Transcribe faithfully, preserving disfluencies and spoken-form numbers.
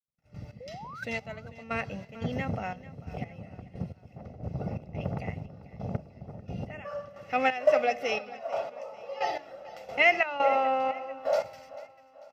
Gusto niya talaga kumain. Kanina pa. Yaya. Ay, kain. Tara. Kama natin sa vlog sa inyo. Hello!